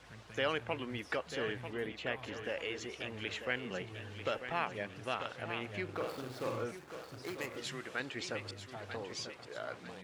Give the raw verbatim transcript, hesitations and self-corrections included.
The only problem you've got to really check is that is it English friendly. But apart yeah. from that, I mean, if you've got some sort of, even if it's rudimentary subtitles, uh,